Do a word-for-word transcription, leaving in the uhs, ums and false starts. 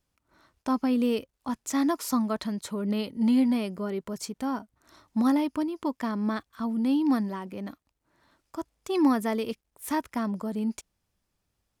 तपाईँले अचानक सङ्गठन छोड्ने निर्णय गरेपछि त मलाई पनि पो काममा आउनै मन लागेन। कति मजाले एकसाथ काम गरिन्थ्यो।